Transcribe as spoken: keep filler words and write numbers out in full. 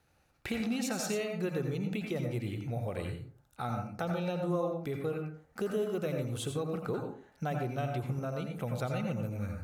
फिल्डनि सासे गोदोमिन बिगियानगिरि महरै आं तामिलनाडुआव बेफोर गोदो गोदायनि मुसुखाफोरखौ नागिरना दिहुननानै रंजानाय मोनदोंमोन।